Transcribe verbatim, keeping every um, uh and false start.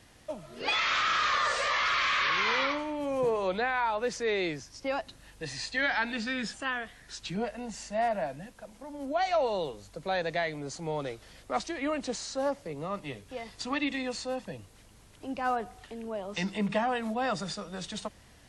Ooh, now this is... Stuart. This is Stuart, and this is... Sarah. Stuart and Sarah, and they've come from Wales to play the game this morning. Now, Stuart, you're into surfing, aren't you? Yeah. So where do you do your surfing? In Gower, in Wales. In, in Gower, in Wales. That's, that's just...